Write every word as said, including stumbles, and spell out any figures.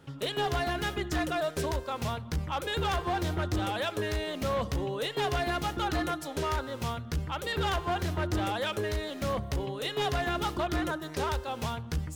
Inabaya na bicheka yotuka man. Amiga voni machaya mino. Inabaya batole na tumani man. Amiga voni machaya mino. Inabaya bakome na ditaka man.